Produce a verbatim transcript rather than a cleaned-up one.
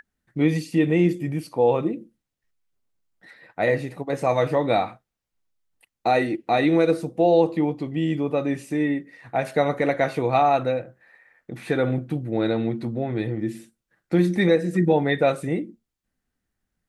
Não existia nem isso de Discord. Aí a gente começava a jogar. Aí, aí um era suporte, o outro mid, o outro A D C. Aí ficava aquela cachorrada. Puxa, era muito bom, era muito bom mesmo isso. Tu já tivesse esse momento assim?